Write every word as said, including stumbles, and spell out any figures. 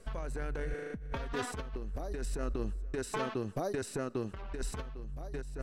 fazendo aí, vai descendo, vai descendo, descendo, vai descendo, descendo, vai descendo.